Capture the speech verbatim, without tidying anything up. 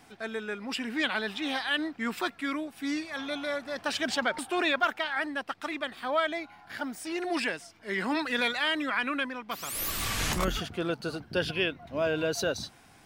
المشرفين على الجهة أن يفكروا في تشغيل شباب. أسطورية بركة عندنا تقريبا حوالي خمسين مجاز، هم إلى الآن يعانون من البطر. مشكلة التشغيل وعلى الأساس